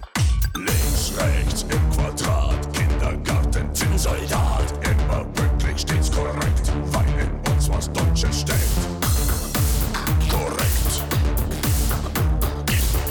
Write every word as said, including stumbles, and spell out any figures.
Links, rechts im Quadrat, Kindergarten zum Soldat. Immer pünktlich, stets korrekt, weil in uns was Deutsches steckt. Korrekt.